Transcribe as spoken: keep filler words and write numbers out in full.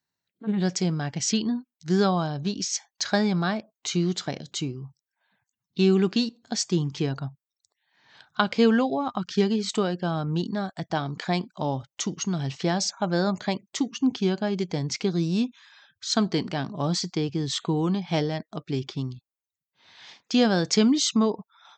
Du lytter til magasinet Hvidovre Avis tredje maj tyve treogtyve. Geologi og stenkirker. Arkæologer og kirkehistorikere mener, at der omkring år tusind og halvfjerds har været omkring tusind kirker i det danske rige, som dengang også dækkede Skåne, Halland og Blekinge. De har været temmelig små